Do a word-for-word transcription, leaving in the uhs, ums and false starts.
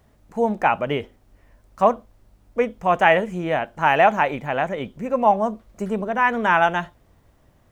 ผู้กำกับอะดิเขาไม่พอใจทันทีอะถ่ายแล้วถ่ายอีกถ่ายแล้วถ่ายอีกพี่ก็มองว่าจริงๆมันก็ได้ตั้งนานแล้วนะ